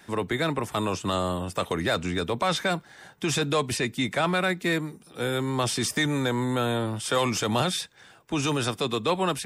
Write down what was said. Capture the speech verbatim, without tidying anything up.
Πήγαν προφανώς στα χωριά τους για το Πάσχα. Τους εντόπισε εκεί η κάμερα και ε, μας συστήνουν ε, σε όλους εμάς που ζούμε σε αυτόν τον τόπο να